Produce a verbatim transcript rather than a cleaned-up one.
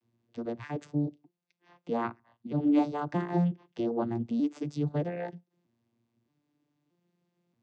就被排除。第二，永远要感恩给我们第一次机会的人。